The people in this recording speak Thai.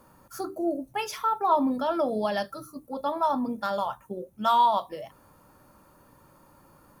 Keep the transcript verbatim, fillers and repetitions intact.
คือกูไม่ชอบรอมึงก็รู้อะแล้วก็คือกูต้องรอมึงตลอดทุกรอบเลยอะ